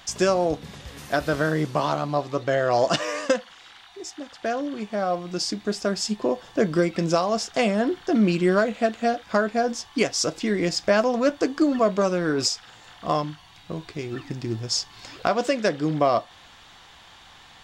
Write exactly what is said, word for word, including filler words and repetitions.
Still at the very bottom of the barrel. This next battle we have the Superstar sequel, the Great Gonzalez, and the Meteorite head head Hardheads. Yes, a furious battle with the Goomba brothers. Um, okay, we can do this. I would think that Goomba